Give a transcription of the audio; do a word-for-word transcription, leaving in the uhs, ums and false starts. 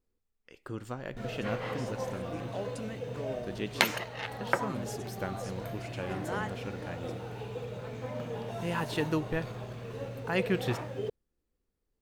Ej, kurwa, jakby się nad tym zastanowić, to dzieci też są substancją opuszczającą nasz organizm. Ja cię dupię. I Q czysto.